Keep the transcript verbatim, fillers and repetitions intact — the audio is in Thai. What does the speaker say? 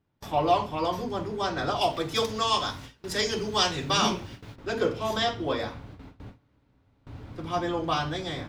ขอร้องขอร้องทุกวันทุกวันอ่ะแล้วออกไปเที่ยวข้างนอกอ่ะมันใช้เงินทุกวันเห็นเปล่าแล้วเกิดพ่อแม่ป่วยอ่ะจะพาไปโรงพยาบาลได้ไงอ่ะ